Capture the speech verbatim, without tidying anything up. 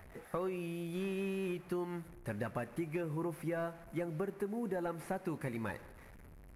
Huyyitum. Terdapat tiga huruf ya yang bertemu dalam satu kalimat.